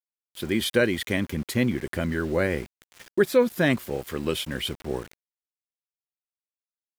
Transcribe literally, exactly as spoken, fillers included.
so these studies can continue to come your way. We're so thankful for listener support.